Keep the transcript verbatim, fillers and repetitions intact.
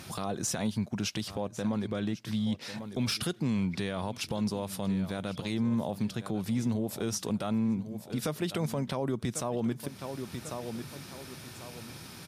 Moral ist ja eigentlich ein gutes Stichwort, wenn man überlegt, wie umstritten der Hauptsponsor von Werder Bremen auf dem Trikot Wiesenhof ist und dann die Verpflichtung von Claudio Pizarro mit